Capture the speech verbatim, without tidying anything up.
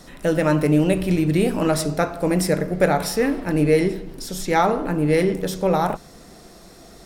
El de mantenir un equilibri on la ciutat comenci a recuperar-se a nivell social, a nivell escolar.